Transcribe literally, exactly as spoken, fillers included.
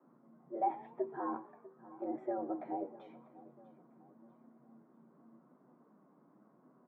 left the park in a silver coach.